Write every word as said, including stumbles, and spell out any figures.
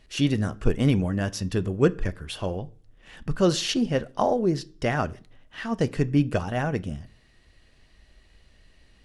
She did not put any more nuts into the woodpecker's hole, because she had always doubted how they could be got out again.